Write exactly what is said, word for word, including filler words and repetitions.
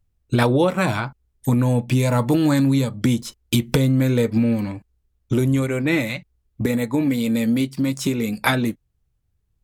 Lawote onongo pyera abongwen wi abic i peny me leb munu. Lunyodone bene gumine mic me ciling alip